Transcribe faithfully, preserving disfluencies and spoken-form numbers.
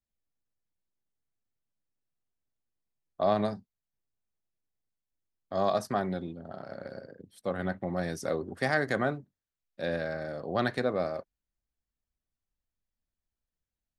اه انا اه اسمع ان ال- آه، الفطار هناك مميز قوي، وفي حاجه كمان. آه وانا كده